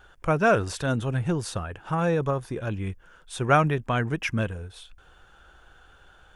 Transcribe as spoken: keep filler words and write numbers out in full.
Pradelles stands on a hillside high above the Allier, surrounded by rich meadows.